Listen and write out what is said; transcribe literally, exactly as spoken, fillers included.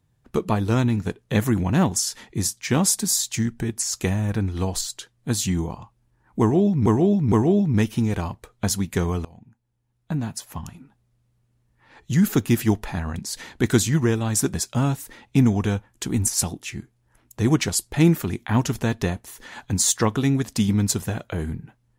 but by learning that everyone else is just as stupid, scared, and lost as you are. We're all, we're all, we're all making it up as we go along, and that's fine. You forgive your parents because you realize that this earth in order to insult you. They were just painfully out of their depth and struggling with demons of their own.